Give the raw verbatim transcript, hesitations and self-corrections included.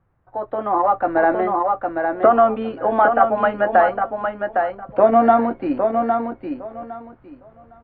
Tono awa kameramen, awa kameramen. Tono bi umata po may matay, umata po may matay. Tono namuti, tono namuti, tono namuti.